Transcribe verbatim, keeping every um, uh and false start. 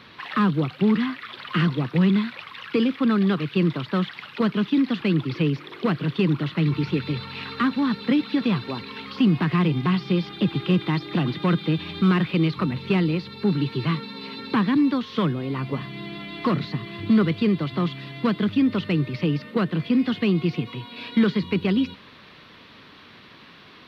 Agua pura, agua buena. Teléfono novecientos dos, cuatrocientos veintiséis, cuatrocientos veintisiete. Agua a precio de agua, sin pagar envases, etiquetas, transporte, márgenes comerciales, publicidad. Pagando solo el agua. Corsa, novecientos dos, cuatrocientos veintiséis, cuatrocientos veintisiete. Los especialistas...